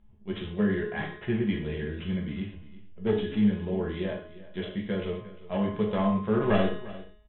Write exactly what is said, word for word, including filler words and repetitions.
which is where your activity layer is going to be. I bet you it's even lower yet, just because of how we put down fertilizer.